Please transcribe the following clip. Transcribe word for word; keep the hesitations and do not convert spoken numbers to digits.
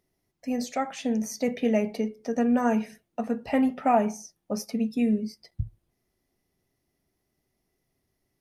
The instructions stipulated that a knife of a penny price was to be used.